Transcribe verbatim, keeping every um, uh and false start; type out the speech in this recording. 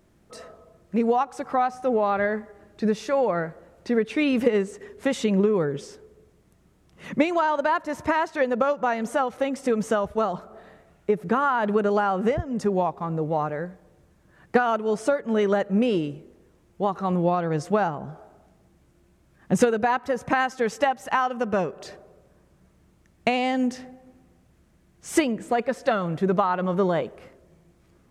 And he walks across the water to the shore to retrieve his fishing lures. Meanwhile, the Baptist pastor in the boat by himself thinks to himself, well, if God would allow them to walk on the water, God will certainly let me walk on the water as well. And so the Baptist pastor steps out of the boat and sinks like a stone to the bottom of the lake.